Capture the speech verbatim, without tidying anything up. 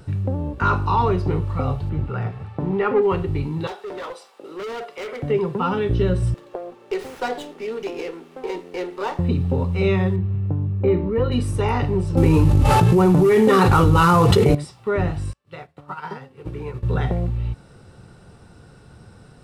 I've always been proud to be Black. Never wanted to be nothing else. Loved everything about it. Just, it's such beauty in, in, in Black people. And it really saddens me when we're not allowed to express that pride in being Black.